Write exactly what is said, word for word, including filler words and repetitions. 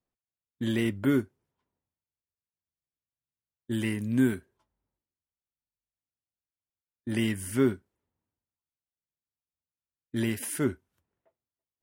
Les bœufs. Les nœuds. Les vœux. Les feux.